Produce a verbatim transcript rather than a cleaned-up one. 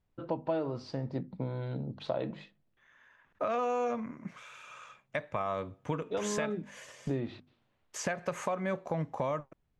papel assim, tipo, hum, percebes? É epá, por, Ele por, cer- não diz. de certa forma eu concordo,